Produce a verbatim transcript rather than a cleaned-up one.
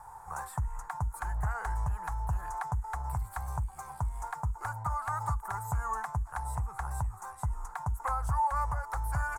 Mas красивый, красивый, красивый, красивый. Спрошу об этом Сири.